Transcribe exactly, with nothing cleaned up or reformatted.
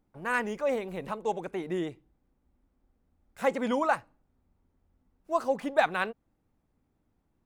หน้านี้ก็เห็นเห็นทำตัวปกติดีใครจะไปรู้ล่ะว่าเขาคิดแบบนั้น